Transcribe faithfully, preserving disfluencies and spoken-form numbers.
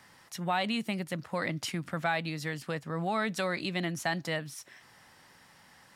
So why do you think it's important to provide users with rewards or even incentives?